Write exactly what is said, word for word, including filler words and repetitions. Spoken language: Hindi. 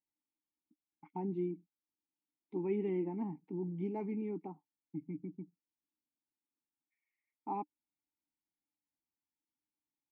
हाँ जी, तो वही रहेगा ना, तो वो गीला भी नहीं होता। आप